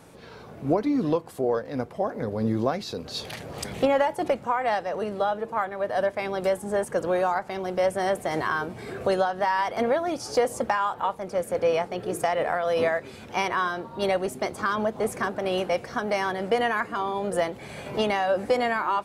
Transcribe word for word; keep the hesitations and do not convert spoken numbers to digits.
What do you look for in a partner when you license? You know, that's a big part of it. We love to partner with other family businesses because we are a family business, and um, we love that. And really, it's just about authenticity. I think you said it earlier. And, um, you know, we spent time with this company. They've come down and been in our homes and, you know, been in our office.